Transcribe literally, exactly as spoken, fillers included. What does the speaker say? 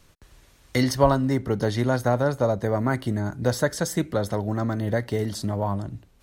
Ells volen dir protegir les dades de la teva màquina de ser accessibles d'alguna manera que ells no volen.